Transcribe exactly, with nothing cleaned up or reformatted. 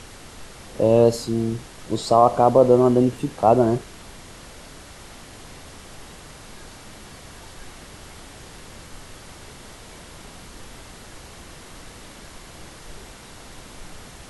É, sim. O sal acaba dando uma danificada, né?